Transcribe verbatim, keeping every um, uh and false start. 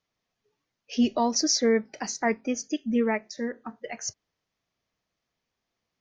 He also served as artistic director of the exhibition.